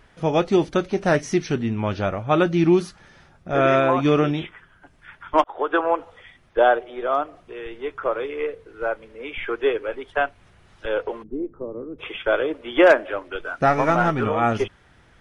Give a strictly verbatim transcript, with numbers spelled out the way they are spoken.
اتفاقاتی افتاد که تکذیب شد این ماجرا. حالا دیروز یورونی ما خودمون در ایران یک کارهای زمینه‌ای شده ولی کن عمده کارا رو کشورهای دیگه انجام دادن. دقیقاً همین رو عرض